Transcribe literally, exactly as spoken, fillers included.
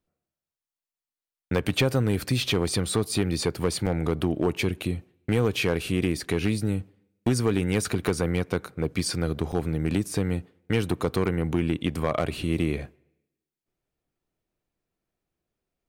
Напечатанные в тысяча восемьсот семьдесят восьмом году очерки «Мелочи архиерейской жизни» вызвали несколько заметок, написанных духовными лицами, между которыми были и два архиерея.